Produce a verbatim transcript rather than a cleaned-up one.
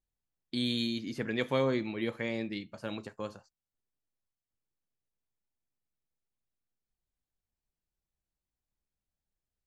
y, y se prendió fuego y murió gente y pasaron muchas cosas.